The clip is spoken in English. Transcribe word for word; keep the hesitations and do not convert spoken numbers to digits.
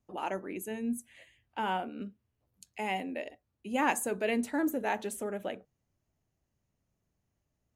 a lot of reasons. Um, and yeah, so, but in terms of that, just sort of like